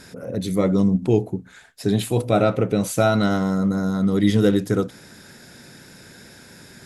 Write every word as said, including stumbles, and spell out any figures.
eh, divagando um pouco, se a gente for parar para pensar na, na, na origem da literatura